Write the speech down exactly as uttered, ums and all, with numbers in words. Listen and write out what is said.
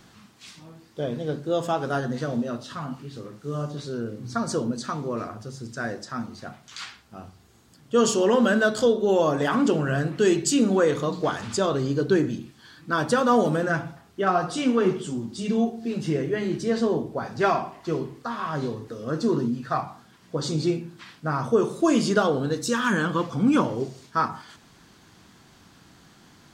对，那个歌发给大家，等一下我们要唱一首的歌，就是上次我们唱过了，这次再唱一下啊。就所罗门呢，透过两种人对敬畏和管教的一个对比，那教导我们呢要敬畏主基督，并且愿意接受管教，就大有得救的依靠或信心，那会汇集到我们的家人和朋友啊。